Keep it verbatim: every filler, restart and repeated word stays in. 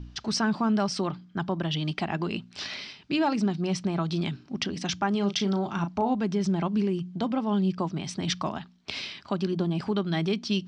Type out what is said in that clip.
San Juan del Sur na pobreží Nikaraguji. Bývali sme v miestnej rodine, učili sa španielčinu a po obede sme robili dobrovoľníkov v miestnej škole. Chodili do nej chudobné deti,